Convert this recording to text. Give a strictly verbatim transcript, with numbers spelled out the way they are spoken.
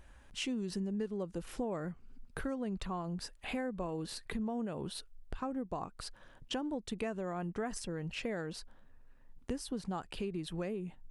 shoes in the middle of the floor, curling tongs, hair bows, kimonos, powder box, jumbled together on dresser and chairs. This was not Katie's way.